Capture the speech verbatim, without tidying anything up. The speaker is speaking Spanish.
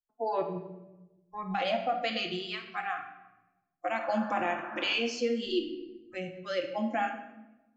por, por varias papelerías para, para comparar precios y pues poder comprar